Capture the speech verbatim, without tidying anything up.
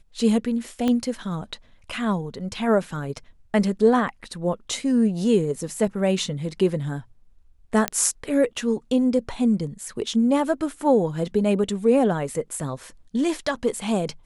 She had been faint of heart, cowed and terrified, and had lacked what two years of separation had given her. That spiritual independence which never before had been able to realize itself, lift up its head,